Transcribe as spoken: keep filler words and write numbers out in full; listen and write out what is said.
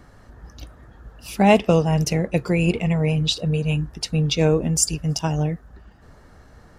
Fred Bohlander agreed and arranged a meeting between Joe and Steven Tyler.